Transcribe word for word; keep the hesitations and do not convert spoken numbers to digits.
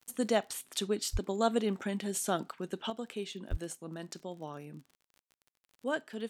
the depths to which the beloved imprint has sunk with the publication of this lamentable volume. What could have